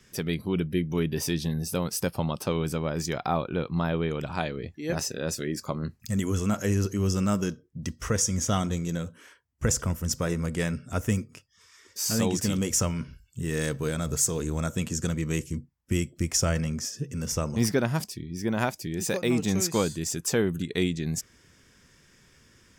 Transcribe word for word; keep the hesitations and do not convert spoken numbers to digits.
to make all the big boy decisions. Don't step on my toes, otherwise you're out. Look, my way or the highway. Yep. That's that's where he's coming. And it was, not, it was another depressing sounding, you know, press conference by him again. I think, I think he's going to make some, yeah, boy, another salty one. I think he's going to be making big, big signings in the summer. He's going to have to. He's going to have to. It's he's an aging no squad. It's a terribly aging